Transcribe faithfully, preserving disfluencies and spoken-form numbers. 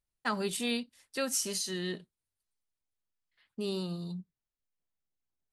想回去，就其实你